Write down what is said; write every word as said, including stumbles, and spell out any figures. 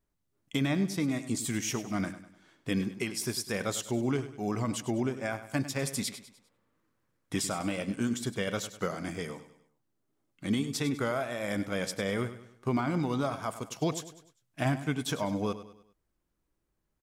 En anden ting er institutionerne. Den ældste datters skole, Ålholm Skole, er fantastisk. Det samme er den yngste datters børnehave. Men en ting gør, at Andreas Dave på mange måder har fortrudt, at han flyttede til området.